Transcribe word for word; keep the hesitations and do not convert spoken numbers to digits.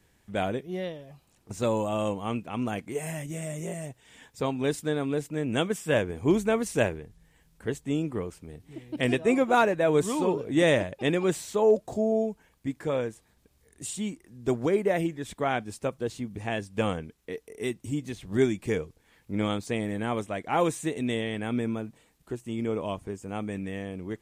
about it. Yeah. So um, I'm I'm like, yeah, yeah, yeah. So I'm listening, I'm listening. Number seven. Who's number seven? Christine Grossman. Yeah. And the thing about it that was Ruler. so, yeah, and it was so cool because she, the way that he described the stuff that she has done, it, it he just really killed. You know what I'm saying? And I was like, I was sitting there and I'm in my, Christine, you know The Office, and I'm in there and we're